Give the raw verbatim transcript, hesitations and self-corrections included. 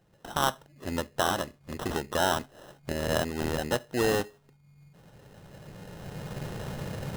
top and the bottom into the ground. And we end up with